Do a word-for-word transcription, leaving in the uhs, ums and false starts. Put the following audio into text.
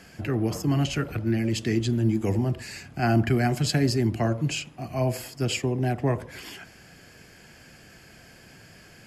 With the Minister at an early stage in the new government um, to emphasise the importance of this road network.